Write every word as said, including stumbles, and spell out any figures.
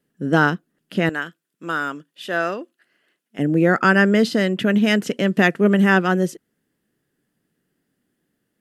The Canna Mom Show. And we are on a mission to enhance the impact women have on this